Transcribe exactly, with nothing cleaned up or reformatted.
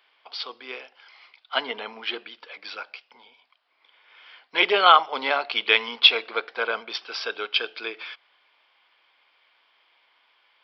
v sobě ani nemůže být exaktní. Nejde nám o nějaký deníček, ve kterém byste se dočetli,